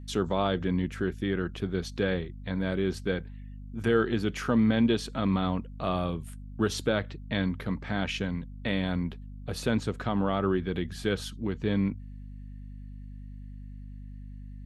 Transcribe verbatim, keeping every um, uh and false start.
survived in New Trier Theater to this day, and that is that there is a tremendous amount of respect and compassion and a sense of camaraderie that exists within